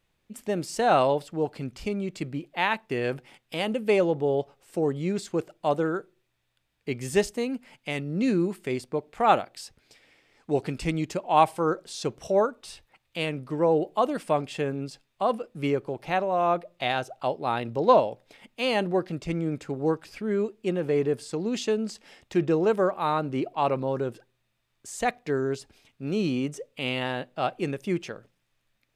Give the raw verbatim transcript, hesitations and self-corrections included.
themselves will continue to be active and available for use with other existing and new Facebook products. We'll continue to offer support and grow other functions of Vehicle Catalog as outlined below. And we're continuing to work through innovative solutions to deliver on the automotive sector's needs and uh, in the future.